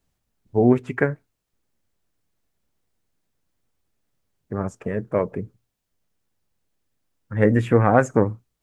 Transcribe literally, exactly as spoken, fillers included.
Rústica, churrasquinha é top. Rei de churrasco?